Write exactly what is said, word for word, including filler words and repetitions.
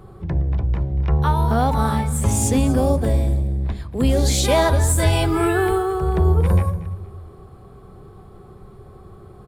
of my single bed. We'll share the same room.